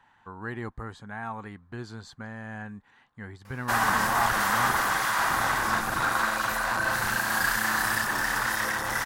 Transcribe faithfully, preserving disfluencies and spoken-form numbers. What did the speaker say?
a radio personality, businessman. You know, he's been around the block.